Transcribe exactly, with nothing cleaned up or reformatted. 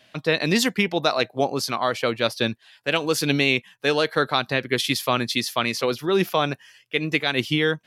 content. And these are people that like won't listen to our show, Justin. They don't listen to me. They like her content because she's fun and she's funny. So it's really fun getting to kind of hear